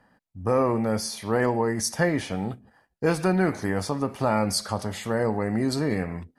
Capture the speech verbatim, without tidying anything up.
Bowness railway station is the nucleus of the planned Scottish Railway Museum.